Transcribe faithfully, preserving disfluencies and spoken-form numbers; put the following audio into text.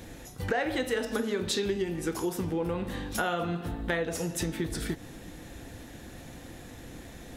bleibe ich jetzt erstmal hier und chille hier in dieser großen Wohnung, ähm, weil das Umziehen viel zu viel